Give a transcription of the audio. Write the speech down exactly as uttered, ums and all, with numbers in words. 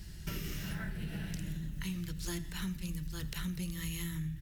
I am the blood pumping, the blood pumping I am.